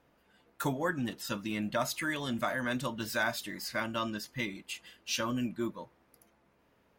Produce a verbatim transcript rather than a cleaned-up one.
Coordinates of the industrial environmental disasters found on this page, shown in Google.